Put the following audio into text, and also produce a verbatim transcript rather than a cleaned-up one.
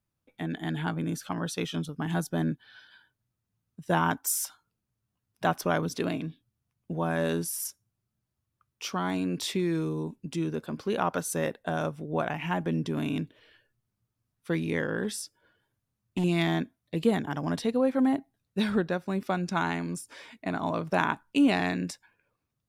and, and having these conversations with my husband, that's, that's what I was doing, was trying to do the complete opposite of what I had been doing for years. And again, I don't want to take away from it. There were definitely fun times and all of that. And